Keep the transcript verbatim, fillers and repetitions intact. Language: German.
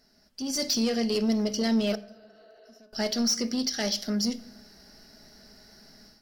Diese Tiere leben in Mittelamerika. Ihr Verbreitungsgebiet reicht vom Süd